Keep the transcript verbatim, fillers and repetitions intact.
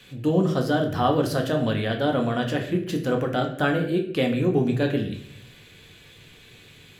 दोन हजार धा वर्साच्या मर्यादा रमणाच्या हिट चित्रपटांत ताणें एक कॅमियो भुमिका केल्ली.